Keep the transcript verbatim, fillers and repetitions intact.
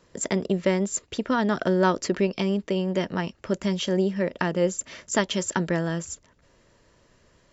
and events, people are not allowed to bring anything that might potentially hurt others, such as umbrellas.